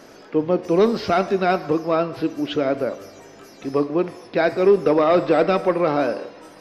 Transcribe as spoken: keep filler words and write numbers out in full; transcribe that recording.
तो मैं तुरंत शांतिनाथ भगवान से पूछ रहा था कि भगवान क्या करूं, दबाव ज्यादा पड़ रहा है।